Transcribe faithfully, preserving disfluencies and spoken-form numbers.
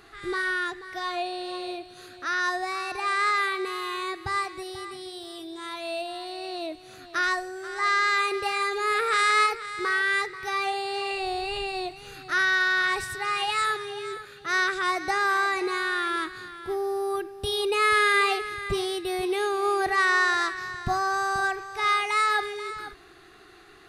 മക്കൾ അവരാണ് ബദരീങ്ങൾ അല്ലാഹുവിന്റെ മഹാത്മാക്കൾ ആശ്രയം അഹദോന കൂട്ടിനായി തിരുനൂറ പോർക്കളം